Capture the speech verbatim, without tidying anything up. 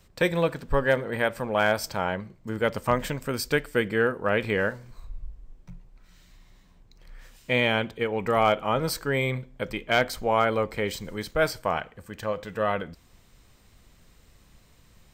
Taking a look at the program that we had from last time, we've got the function for the stick figure right here. And it will draw it on the screen at the X Y location that we specify. If we tell it to draw it at